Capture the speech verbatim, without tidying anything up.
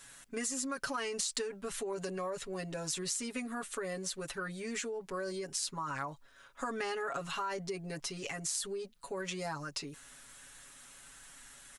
Missus McLean stood before the north windows, receiving her friends with her usual brilliant smile, her manner of high dignity and sweet cordiality.